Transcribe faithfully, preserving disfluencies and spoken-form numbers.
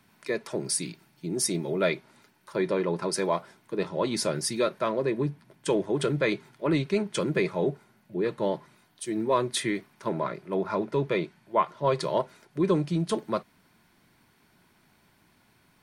嘅同時顯示武力。佢對路透社話：佢哋可以嘗試㗎，但我哋會做好準備。我哋已經準備好每一個轉彎處同埋路口都被劃開咗，每棟建築物